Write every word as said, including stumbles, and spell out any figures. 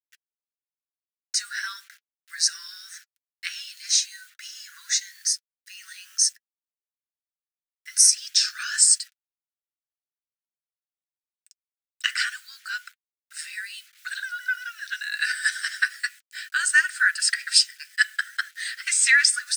To help resolve A, an issue, B, emotions, feelings, and C, trust. I kind of woke up very... How's that for a description? I seriously was